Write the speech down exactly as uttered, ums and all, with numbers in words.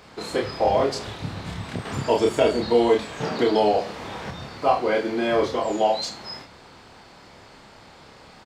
The thick part of the feather board below. That way the nail's got a lot